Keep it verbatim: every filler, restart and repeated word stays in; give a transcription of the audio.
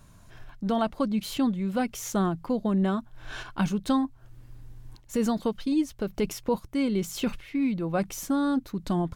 dans la production du vaccin Corona, ajoutant « Ces entreprises peuvent exporter les surplus de vaccins tout en